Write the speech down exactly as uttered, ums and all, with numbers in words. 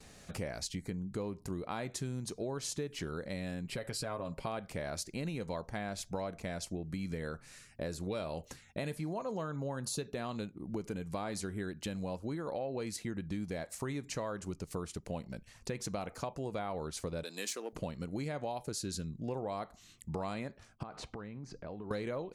podcast. You can go through iTunes or Stitcher and check us out on podcast. Any of our past broadcasts will be there as well. And if you want to learn more and sit down with an advisor here at Gen Wealth, we are always here to do that free of charge with the first appointment. It takes about a couple of hours for that initial appointment. We have offices in Little Rock, Bryant, Hot Springs, El Dorado,